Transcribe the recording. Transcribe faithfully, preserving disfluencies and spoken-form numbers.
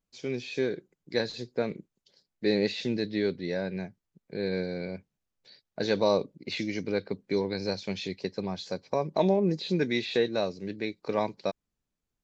işi gerçekten benim eşim de diyordu yani. Ee, acaba işi gücü bırakıp bir organizasyon şirketi mi açsak falan. Ama onun için de bir şey lazım. Bir background